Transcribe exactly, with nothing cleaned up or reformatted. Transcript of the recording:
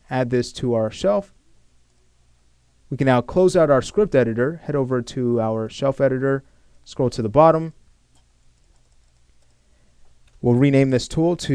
add this to our shelf. We can now close out our script editor, head over to our shelf editor, scroll to the bottom. We'll rename this tool to